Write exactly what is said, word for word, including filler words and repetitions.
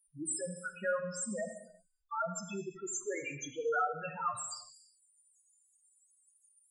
You send for Carol Smith. I'm to do the persuading to get her out of the house.